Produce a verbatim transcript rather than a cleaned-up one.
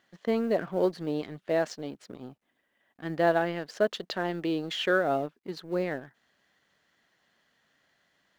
The thing that holds me and fascinates me, and that I have such a time being sure of, is where.